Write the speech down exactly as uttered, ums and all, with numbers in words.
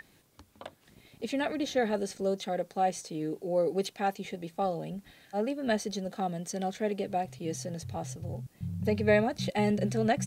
If you're not really sure how this flowchart applies to you or which path you should be following, I'll leave a message in the comments and I'll try to get back to you as soon as possible. Thank you very much, and until next time.